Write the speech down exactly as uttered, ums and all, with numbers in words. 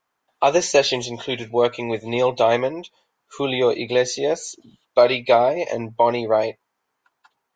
Other sessions included working with Neil Diamond, Julio Iglesias, Buddy Guy and Bonnie Raitt.